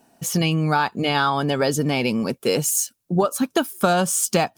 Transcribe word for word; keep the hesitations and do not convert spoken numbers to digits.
listening right now and they're resonating with this, what's like the first step